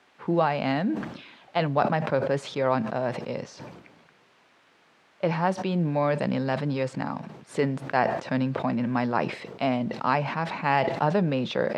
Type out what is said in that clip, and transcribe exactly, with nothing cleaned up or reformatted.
who I am and what my purpose here on earth is. It has been more than eleven years now since that turning point in my life, and I have had other major